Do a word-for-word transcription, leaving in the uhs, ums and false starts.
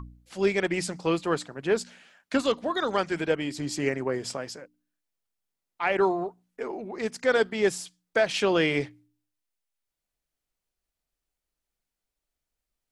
hopefully going to be some closed-door scrimmages. Because, look, we're going to run through the W C C any way you slice it. I'd, it's going to be especially